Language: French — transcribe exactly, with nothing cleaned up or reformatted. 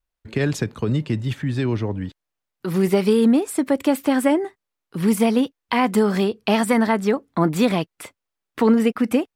lequel cette chronique est diffusée aujourd'hui. Vous avez aimé ce podcast AirZen ? Vous allez adorer AirZen Radio en direct. Pour nous écouter,